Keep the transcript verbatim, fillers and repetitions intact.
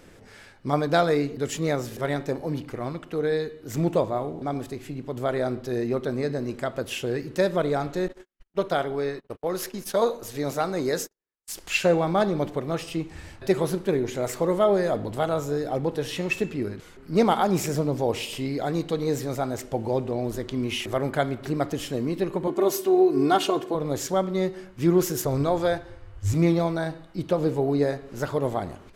Mamy dalej do czynienia z wariantem Omikron, który zmutował. Mamy w tej chwili podwarianty J N jeden i K P trzy i te warianty dotarły do Polski, co związane jest z przełamaniem odporności tych osób, które już raz chorowały, albo dwa razy, albo też się szczepiły. Nie ma ani sezonowości, ani to nie jest związane z pogodą, z jakimiś warunkami klimatycznymi, tylko po prostu nasza odporność słabnie, wirusy są nowe, zmienione i to wywołuje zachorowania.